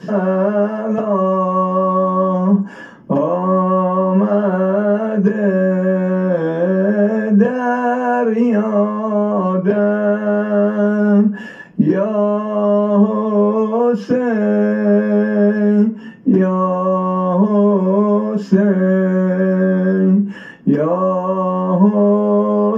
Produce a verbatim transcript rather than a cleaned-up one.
آمده در یادم یا حسین یا حسین یا